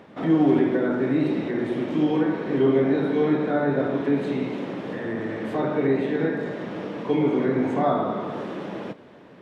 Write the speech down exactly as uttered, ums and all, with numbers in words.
più le caratteristiche, le strutture e l'organizzazione tale da poterci eh, far crescere come vorremmo farlo.